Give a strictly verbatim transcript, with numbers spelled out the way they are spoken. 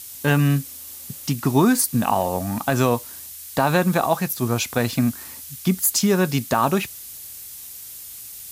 Ähm, die größten Augen, also da werden wir auch jetzt drüber sprechen. Gibt es Tiere, die dadurch